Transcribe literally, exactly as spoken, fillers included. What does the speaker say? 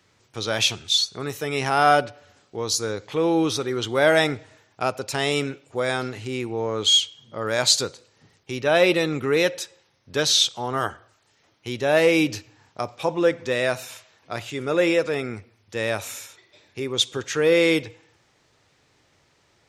possessions. The only thing he had was the clothes that he was wearing at the time when he was arrested. He died in great dishonor. He died a public death, a humiliating death. He was portrayed